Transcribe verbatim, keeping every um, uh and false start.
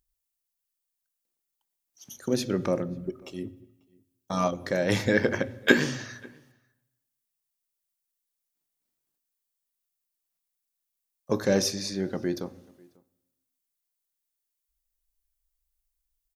Come si preparano i gnocchi? Ah, ok. Ok, sì, sì, sì, ho capito.